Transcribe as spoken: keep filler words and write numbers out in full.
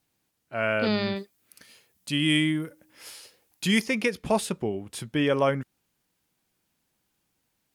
Um, mm. Do you do you think it's possible to be alone?